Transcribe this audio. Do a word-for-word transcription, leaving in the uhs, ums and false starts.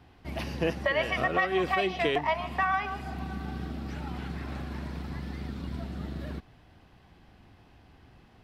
So this is the presentation for any size?